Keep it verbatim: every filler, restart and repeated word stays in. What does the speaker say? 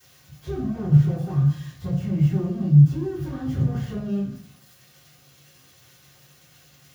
静默说话，这巨树已经发出声音。